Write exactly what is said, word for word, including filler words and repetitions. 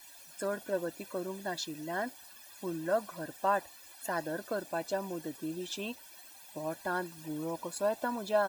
चड प्रगती करूंक नाशिल्ल्यान फुडलो घरपाठ सादर करपाच्या मुदती विशीं पोटांत गुळो कसो येता म्हज्या.